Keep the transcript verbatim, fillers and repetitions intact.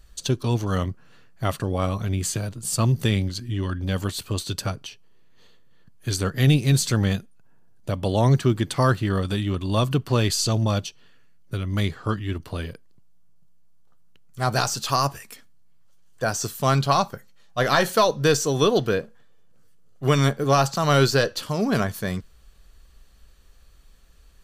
took over him after a while, and he said, some things you are never supposed to touch. Is there any instrument that belonged to a guitar hero that you would love to play so much that it may hurt you to play it? Now that's a topic. That's a fun topic. Like, I felt this a little bit when the last time I was at Thomann, I think.